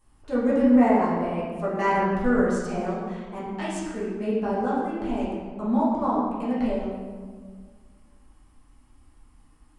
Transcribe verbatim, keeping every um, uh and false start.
The ribbon red I beg for Madame Purr's tail, and ice cream made by lovely Peg, a Mont Blanc in a pail.